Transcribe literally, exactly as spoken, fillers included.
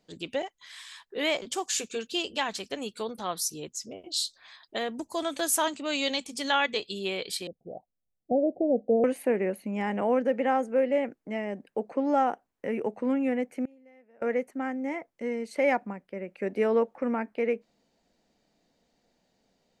gibi. Ve çok şükür ki gerçekten ilk onu tavsiye etmiş. Ee, bu konuda sanki böyle yöneticiler de iyi şey yapıyor. Evet, evet, doğru söylüyorsun. Yani orada biraz böyle e, okulla e, okulun yönetimiyle ve öğretmenle e, şey yapmak gerekiyor. Diyalog kurmak gerekiyor.